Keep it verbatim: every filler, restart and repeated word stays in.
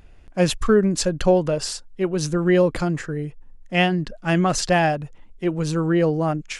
As Prudence had told us, it was the real country, and, I must add, it was a real lunch.